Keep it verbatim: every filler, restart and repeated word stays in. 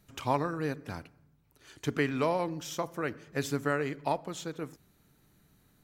tolerate that. To be long-suffering is the very opposite of